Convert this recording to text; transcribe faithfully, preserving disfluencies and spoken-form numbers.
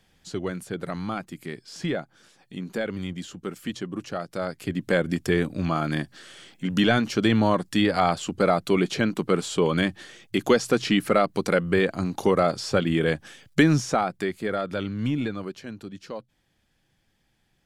conseguenze drammatiche sia in termini di superficie bruciata che di perdite umane. Il bilancio dei morti ha superato le cento persone e questa cifra potrebbe ancora salire. Pensate che era dal millenovecentodiciotto